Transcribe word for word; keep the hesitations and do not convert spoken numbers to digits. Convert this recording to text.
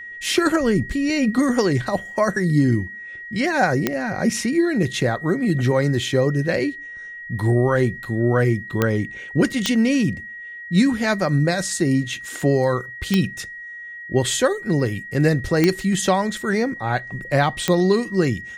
Shirley, P A Girly, how are you? Yeah, yeah, I see you're in the chat room. You enjoying the show today? Great, great, great. What did you need? You have a message for Pete. Well, certainly. And then play a few songs for him? I absolutely.